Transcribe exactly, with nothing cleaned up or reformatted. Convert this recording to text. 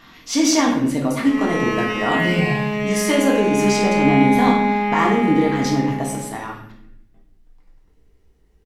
실시간 검색어 상위권에 들더라고요. 네. 뉴스에서도 이 소식을 전하면서 많은 분들의 관심을 받았었어요.